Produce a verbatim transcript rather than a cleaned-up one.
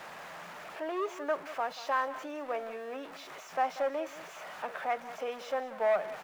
Please look for Shanti when you reach Specialists Accreditation Board.